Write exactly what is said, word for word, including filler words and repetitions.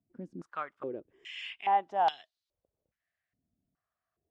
Christmas card photo. And uh,